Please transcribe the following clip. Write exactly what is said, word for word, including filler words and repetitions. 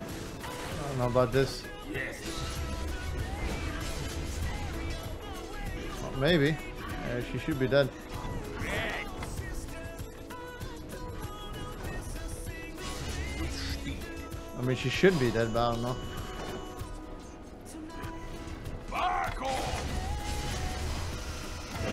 I don't know about this. Well, maybe. Uh, she should be dead. I mean, she should be dead, but I don't know.